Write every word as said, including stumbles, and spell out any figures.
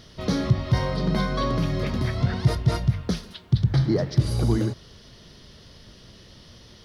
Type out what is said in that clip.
Я чувствую.